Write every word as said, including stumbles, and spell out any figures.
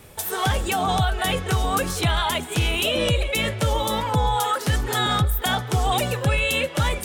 Своё найду счастье или беду.